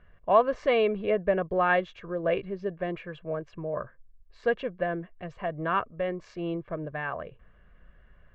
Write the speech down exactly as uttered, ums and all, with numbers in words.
All the same, he had been obliged to relate his adventures once more, such of them as had not been seen from the valley.